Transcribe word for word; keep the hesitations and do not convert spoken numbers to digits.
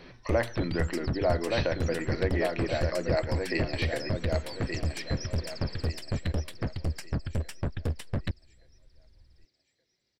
A legtündöklőbb világosság pedig az egér király agyában fényeskedik.